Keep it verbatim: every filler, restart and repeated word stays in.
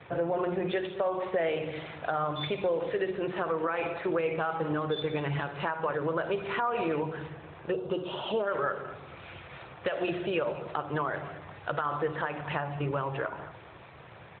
The woman who just spoke say um, people, citizens have a right to wake up and know that they're going to have tap water. Well, let me tell you the, the terror that we feel up north about this high-capacity well drill.